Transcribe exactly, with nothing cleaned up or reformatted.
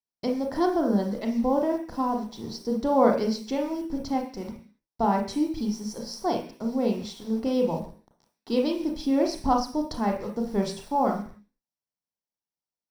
In the Cumberland and border cottages the door is generally protected by two pieces of slate arranged in the gable, giving the purest possible type of the first form.